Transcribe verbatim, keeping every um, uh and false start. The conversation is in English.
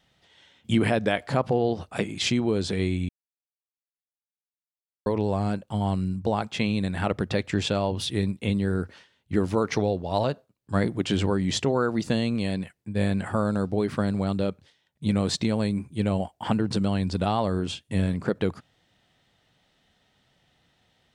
You had that couple. I, she was a wrote a lot on blockchain and how to protect yourselves in, in your your virtual wallet, right? Which is where you store everything. And then her and her boyfriend wound up, you know, stealing, you know, hundreds of millions of dollars in crypto.